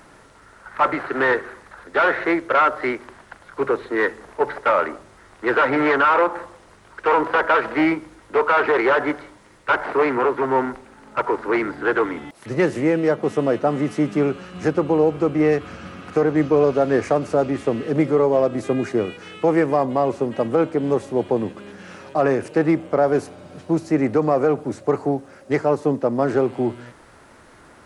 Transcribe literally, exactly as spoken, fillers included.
aby sme v ďalšej práci skutočne obstáli. Nezahynie národ, v ktorom sa každý dokáže riadiť tak svojim rozumom, ako svojim svedomím. Dnes viem, ako som aj tam vycítil, že to bolo obdobie, ktoré by bolo dané šanca, aby som emigroval, aby som ušiel. Poviem vám, mal som tam veľké množstvo ponúk. Ale vtedy práve spustili doma veľkú sprchu, nechal som tam manželku.